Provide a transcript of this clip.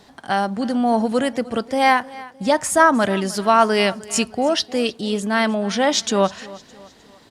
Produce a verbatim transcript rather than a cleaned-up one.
Будемо говорити про те, як саме реалізували ці кошти, і знаємо вже, що